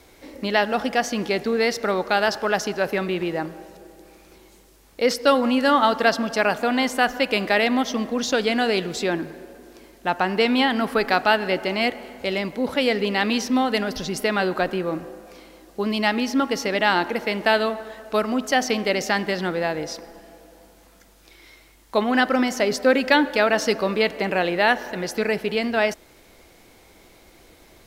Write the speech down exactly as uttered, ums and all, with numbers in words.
ni las lógicas inquietudes provocadas por la situación vivida. Esto, unido a otras muchas razones, hace que encaremos un curso lleno de ilusión. La pandemia no fue capaz de detener el empuje y el dinamismo de nuestro sistema educativo, un dinamismo que se verá acrecentado por muchas e interesantes novedades. Como una promesa histórica que ahora se convierte en realidad, me estoy refiriendo a esta